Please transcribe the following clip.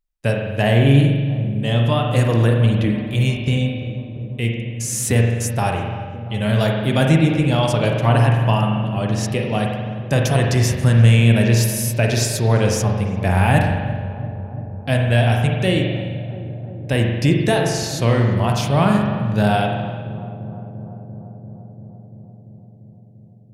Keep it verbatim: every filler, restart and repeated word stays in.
that they never ever let me do anything except study. You know, like if I did anything else, like I tried to have fun, I would just get like, they'd try to discipline me, and they just they just saw it as something bad. And that I think they they did that so much, right, that